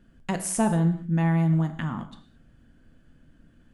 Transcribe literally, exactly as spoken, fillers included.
At seven, Marion went out.